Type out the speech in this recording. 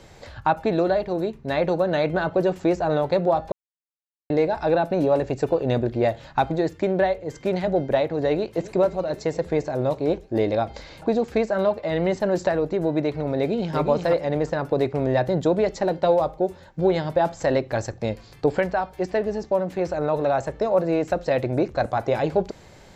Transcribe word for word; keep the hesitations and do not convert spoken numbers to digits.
आपकी लो लाइट होगी, नाइट होगा, नाइट में आपका जो फेस अनलॉक है वो आपको मिलेगा अगर आपने ये वाले फीचर को इनेबल किया है। आपकी जो स्क्रीन ब्राइट स्क्रीन है वो ब्राइट हो जाएगी, इसके बाद बहुत अच्छे से फेस अनलॉक ये ले लेगा। क्योंकि जो फेस अनलॉक एनिमेशन स्टाइल होती है वो भी देखने को मिलेगी। यहाँ बहुत सारे एनिमेशन आपको देखने को मिल जाते हैं, जो भी अच्छा लगता हो आपको वो यहाँ पे आप सेलेक्ट कर सकते हैं। तो फ्रेंड्स आप इस तरीके से फेस अनलॉक लगा सकते हैं और ये सब सेटिंग भी कर पाते हैं। I hope